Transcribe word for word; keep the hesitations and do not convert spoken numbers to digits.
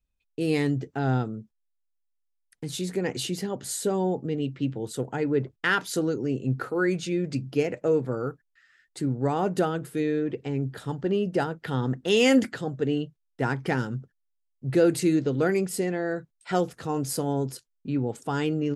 And, um, and she's going to, she's helped so many people. So I would absolutely encourage you to get over to raw dog food and company dot com and company dot com. Go to the Learning Center, Health Consults. You will find